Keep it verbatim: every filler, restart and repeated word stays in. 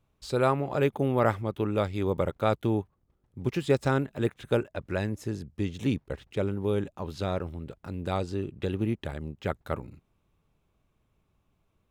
السلام علیکم ورحمۃ اللہ وبرکاتہ بہٕ چھُس یژھان الیکٹریکل ایپلینسز بِجلی پیٚٹھ چَلن وٲلۍ اَوزار ہُنٛد انٛدازَن ڈیلیوری ٹایم چیک کرُن۔